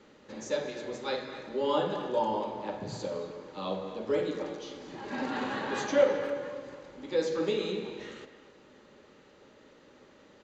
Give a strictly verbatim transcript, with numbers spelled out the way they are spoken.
in the seventies was like one long episode of The Brady Bunch. It's true. Because for me,